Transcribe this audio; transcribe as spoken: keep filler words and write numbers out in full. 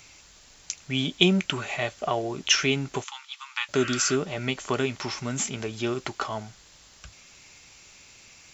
We aim to have our train perform even better this year and make further improvements in the year to come.